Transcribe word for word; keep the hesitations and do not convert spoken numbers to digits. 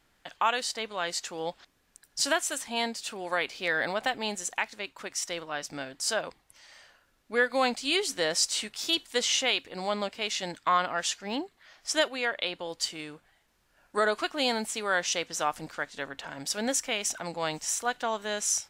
an auto stabilize tool. So that's this hand tool right here, and what that means is activate quick stabilize mode. So we're going to use this to keep this shape in one location on our screen so that we are able to roto quickly and then see where our shape is off and correct it over time. So in this case, I'm going to select all of this,